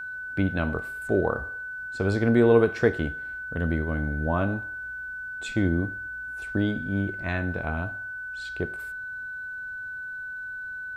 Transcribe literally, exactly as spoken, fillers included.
beat number four. So this is going to be a little bit tricky. We're going to be going one, two, three E and a, skip